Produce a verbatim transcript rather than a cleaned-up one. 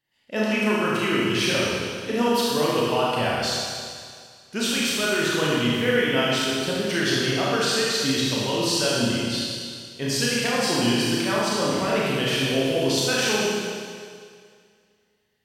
And leave a review of the show. It helps grow the podcast. This week's weather is going to be very nice with temperatures in the upper sixties to low seventies. In City Council news, the Council and Planning Commission will hold a special